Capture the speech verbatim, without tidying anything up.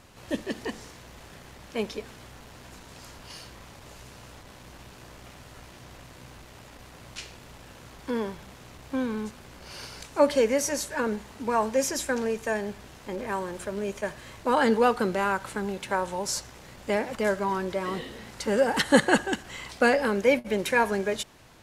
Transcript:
Thank you. Mm. Mm. Okay, this is, um, well, this is from Letha and, and Ellen from Letha. Well, and welcome back from your travels. They're, they're going down to the, but um, they've been traveling, but